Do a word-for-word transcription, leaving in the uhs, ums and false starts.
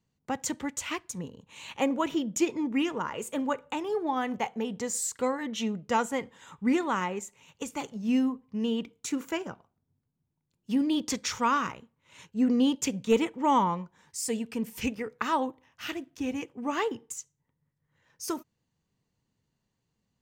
but to protect me. And what he didn't realize, and what anyone that may discourage you doesn't realize, is that you need to fail. You need to try. You need to get it wrong so you can figure out how to get it right. So